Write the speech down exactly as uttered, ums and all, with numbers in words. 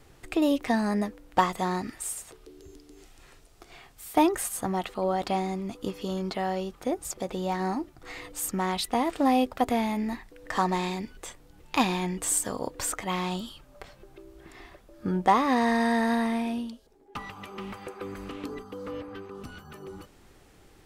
click on buttons. Thanks so much for watching. If you enjoyed this video, smash that like button, comment and subscribe. Bye!